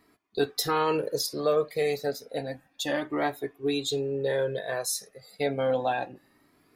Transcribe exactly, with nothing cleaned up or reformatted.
The town is located in a geographic region known as Himmerland.